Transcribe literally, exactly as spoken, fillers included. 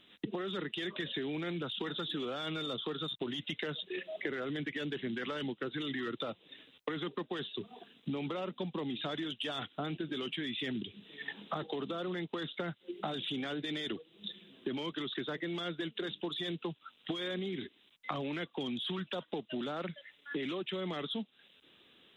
Y por eso se requiere que se unan las fuerzas ciudadanas, las fuerzas políticas que realmente quieran defender la democracia y la libertad. Por eso he propuesto nombrar compromisarios ya, antes del ocho de diciembre, acordar una encuesta al final de enero, de modo que los que saquen más del tres por ciento puedan ir a una consulta popular el ocho de marzo,